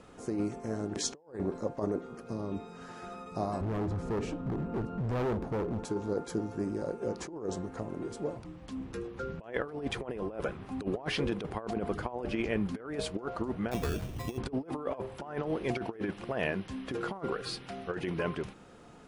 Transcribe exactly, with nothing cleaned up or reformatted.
and restoring abundant um, uh, runs of fish, very important to the to the uh, uh, tourism economy as well. By early twenty eleven, the Washington Department of Ecology and various work group members will deliver a final integrated plan to Congress, urging them to